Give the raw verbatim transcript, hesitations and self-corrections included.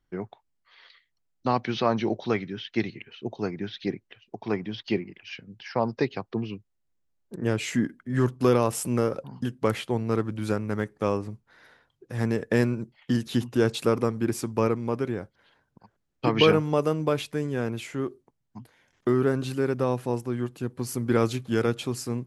Yok. Ne yapıyoruz? Anca okula gidiyoruz, geri geliyoruz. Okula gidiyoruz, geri geliyoruz. Okula gidiyoruz, geri geliyoruz şu anda. Şu anda tek yaptığımız bu. Ya şu yurtları aslında Hı. ilk başta onlara bir düzenlemek lazım. Hani en ilk Hı. ihtiyaçlardan birisi barınmadır ya. Bir Tabii canım. barınmadan başlayın yani şu öğrencilere daha fazla yurt yapılsın, birazcık yer açılsın.